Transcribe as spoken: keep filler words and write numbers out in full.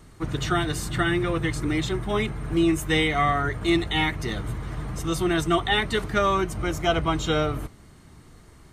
With the tri this triangle with the exclamation point means they are inactive. So this one has no active codes, but it's got a bunch of